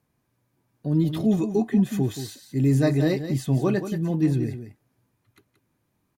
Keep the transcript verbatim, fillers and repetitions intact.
On n'y trouve aucune fosse et les agrès y sont relativement désuets.